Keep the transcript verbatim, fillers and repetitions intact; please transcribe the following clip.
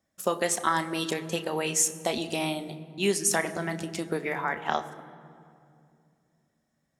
focus on major takeaways that you can use and start implementing to improve your heart health.